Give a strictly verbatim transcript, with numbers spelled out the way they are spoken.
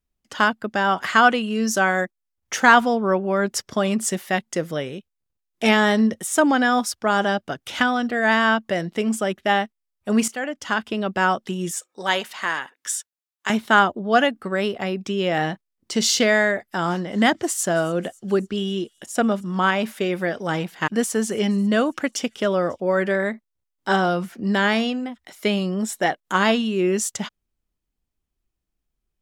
talk about how to use our travel rewards points effectively. And someone else brought up a calendar app and things like that. And we started talking about these life hacks. I thought, what a great idea to share on an episode would be some of my favorite life hacks. This is in no particular order of nine things that I use to